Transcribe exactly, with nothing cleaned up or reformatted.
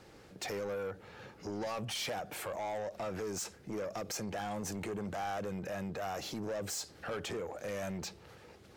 Taylor loved Shep for all of his, you know, ups and downs and good and bad, and and uh, he loves her too. And